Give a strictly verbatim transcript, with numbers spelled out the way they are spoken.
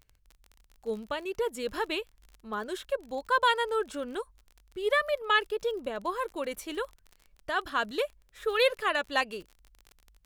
কোম্পানিটা যেভাবে মানুষকে বোকা বানানোর জন্য পিরামিড মার্কেটিং ব্যবহার করেছিল তা ভাবলে শরীর খারাপ লাগে।